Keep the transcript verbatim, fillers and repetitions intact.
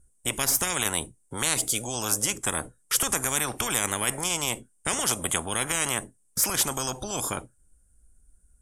И поставленный, мягкий голос диктора что-то говорил то ли о наводнении, а может быть об урагане. Слышно было плохо.